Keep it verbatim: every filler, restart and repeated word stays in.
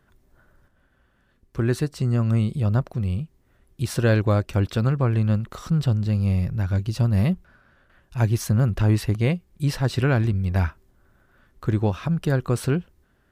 블레셋 진영의 연합군이 이스라엘과 결전을 벌리는 큰 전쟁에 나가기 전에 아기스는 다윗에게 이 사실을 알립니다. 그리고 함께할 것을